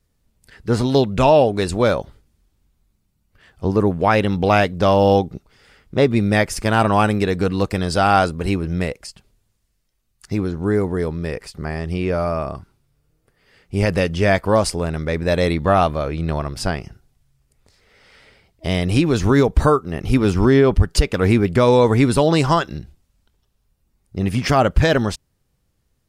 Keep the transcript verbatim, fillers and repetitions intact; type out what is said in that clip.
There's a little dog as well. A little white and black dog. Maybe Mexican. I don't know. I didn't get a good look in his eyes, but he was mixed. He was real, real mixed, man. He uh, he had that Jack Russell in him, baby. That Eddie Bravo. You know what I'm saying? And he was real pertinent. He was real particular. He would go over. He was only hunting. And if you try to pet him or